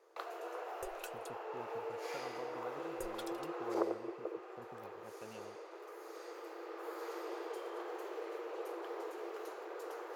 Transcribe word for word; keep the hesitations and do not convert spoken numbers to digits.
كنت كنت هتشتغل برضه بدري زي ما أنت قُلت والّا ممكن كنت تركّز على حاجات تانية؟